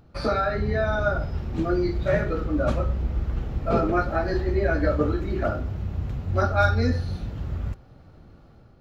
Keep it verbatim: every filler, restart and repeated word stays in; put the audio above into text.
Saya saya berpendapat uh, Mas Anies ini agak berlebihan. Mas Anies